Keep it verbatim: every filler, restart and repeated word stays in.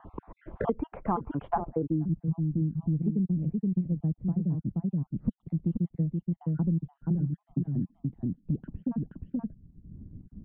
Kritikkarte stattfinden. Die Regelung entwickelte seit zwei Jahren zwei Jahren entgegnete Gegner haben nicht alle können. Die Abschlag Abschlag